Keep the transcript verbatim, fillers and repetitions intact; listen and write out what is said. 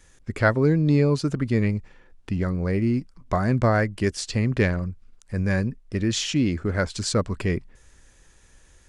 The cavalier kneels at the beginning, the young lady by and by gets tamed down, and then it is she who has to supplicate.